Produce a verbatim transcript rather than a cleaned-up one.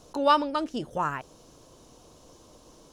กูว่ามึงต้องขี่ควาย